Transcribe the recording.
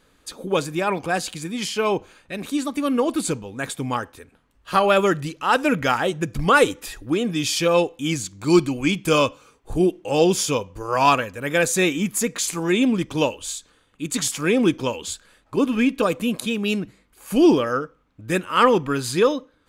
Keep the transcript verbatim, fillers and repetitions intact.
Who was it? The Arnold Classic is a D J show, and he's not even noticeable next to Martin. However, the other guy that might win this show is Good Vito, who also brought it. And I gotta say, it's extremely close. It's extremely close. Good Vito, I think, came in fuller than Arnold Brazil,